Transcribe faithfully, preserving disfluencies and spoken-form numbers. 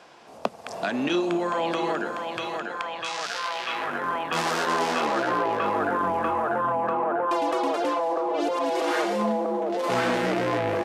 A new world order.